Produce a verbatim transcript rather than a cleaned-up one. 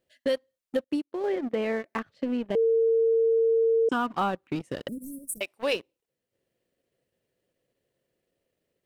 that the people in there actually like some odd reason. It's like, wait,